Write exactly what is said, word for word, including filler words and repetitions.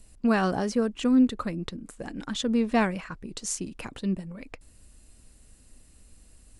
Well, as your joint acquaintance, then, I shall be very happy to see Captain Benwick.